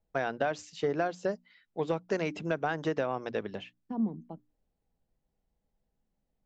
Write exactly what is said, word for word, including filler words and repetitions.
olmayan ders şeylerse uzaktan eğitimle bence devam edebilir. Tamam bak.